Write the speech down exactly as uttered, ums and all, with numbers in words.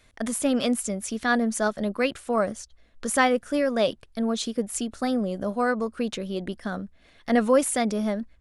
At the same instant he found himself in a great forest, beside a clear lake, in which he could see plainly the horrible creature he had become, and a voice said to him,